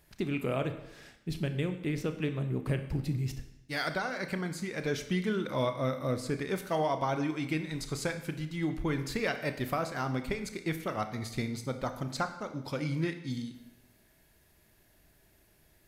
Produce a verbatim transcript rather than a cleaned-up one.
det ville gøre det. Hvis man nævnte det, så blev man jo kaldt putinist. Ja, og der kan man sige, at Der Spiegel og, og, og Z D F-graverarbejdet jo igen interessant, fordi de jo pointerer, at det faktisk er amerikanske efterretningstjenester, der kontakter Ukraine i